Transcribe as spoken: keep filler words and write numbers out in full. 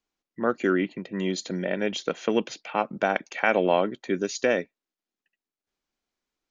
Mercury continues to manage the Philips Pop back catalog to this day.